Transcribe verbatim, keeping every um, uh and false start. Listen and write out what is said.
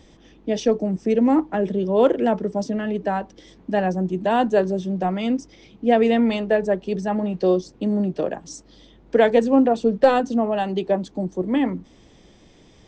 I això confirma el rigor, la professionalitat de les entitats, dels ajuntaments i, evidentment, dels equips de monitors i monitores. Però aquests bons resultats no volen dir que ens conformem.